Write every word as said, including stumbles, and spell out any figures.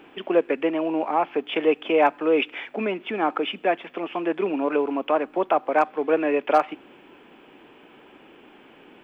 circule pe D N unu A S C Cheia Ploiești, cu mențiunea că și pe acest tronson de drum în orele următoare pot apărea probleme de trafic